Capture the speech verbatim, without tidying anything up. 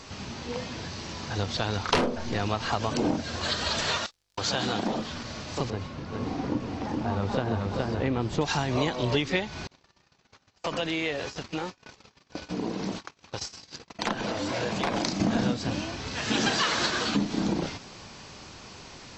أهلا وسهلا، يا مرحبا وسهلا، تفضلي. أهلا وسهلا وسهلا. إيه ممسوحة هاي نظيفة؟ تفضلي ستنا. بس أهلا وسهلا.